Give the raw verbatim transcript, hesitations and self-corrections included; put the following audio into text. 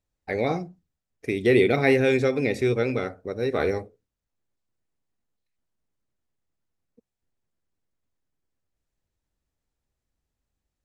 hay quá. Thì giai điệu nó hay hơn so với ngày xưa phải không bà bà thấy vậy không?